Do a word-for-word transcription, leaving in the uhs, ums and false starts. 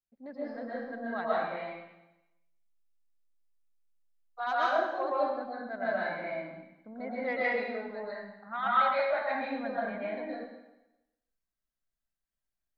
इतने सुंदर सुंदर वो आते हैं। कागज तो बहुत सुंदर सुंदर आते हैं। तुमने स्लेट देखी हो तो। हाँ, पेपर कटिंग भी बनती है ना जो।